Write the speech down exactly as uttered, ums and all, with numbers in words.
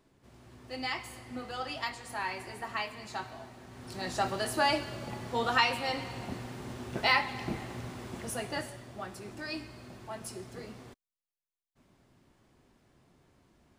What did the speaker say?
The next mobility exercise is the Heisman Shuffle. I'm going to shuffle this way, pull the Heisman, back, just like this. One, two, three, one, two, three.